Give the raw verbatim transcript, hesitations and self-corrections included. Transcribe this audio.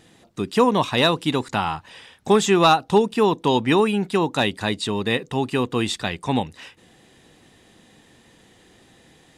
今日の早起きドクター。今週は東京都病院協会会長で東京都医師会顧問